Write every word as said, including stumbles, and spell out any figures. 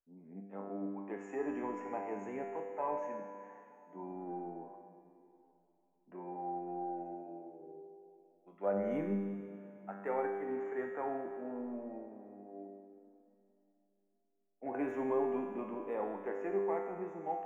O terceiro, digamos assim, uma resenha total assim, do, do, do anime até a hora que ele enfrenta o, o um resumão do, do, do é o terceiro e o quarto é um resumão